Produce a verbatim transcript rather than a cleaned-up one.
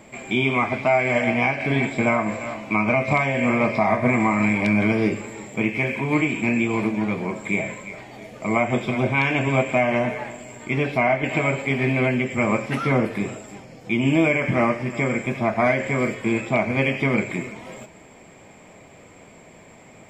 ഈ മഹത്തായ ഇനായത്തുൽ ഇസ്ലാം മദ്രസ എന്നുള്ള സ്ഥാപനമാണ് എന്നുള്ളത് ഒരിക്കൽ കൂടി നന്ദിയോടുകൂടെ ഓർക്കുകയാണ്. അല്ലാഹു സുബ്ഹാനഹു വ തആല ഇത് സ്ഥാപിച്ചവർക്ക്, ഇതിനു വേണ്ടി പ്രവർത്തിച്ചവർക്ക്, ഇന്ന് വരെ പ്രവർത്തിച്ചവർക്ക്, സഹായിച്ചവർക്ക്, സഹകരിച്ചവർക്ക്